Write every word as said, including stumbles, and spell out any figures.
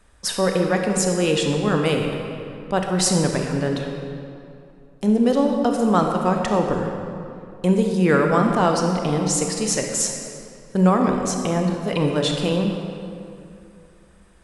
for a reconciliation were made, but were soon abandoned. In the middle of the month of October, in the year one thousand sixty-six, the Normans and the English came